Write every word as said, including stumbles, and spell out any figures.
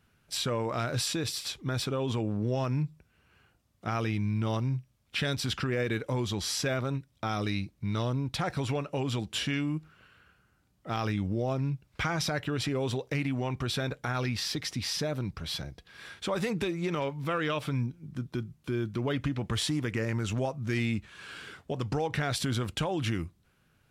So uh, assists, Mesut Ozil one, Ali none. Chances created, Ozil seven, Ali none. Tackles won, Ozil two, Ali one. Pass accuracy, Ozil eighty-one percent, Ali sixty-seven percent. So I think that, you know, very often the, the the the way people perceive a game is what the what the broadcasters have told you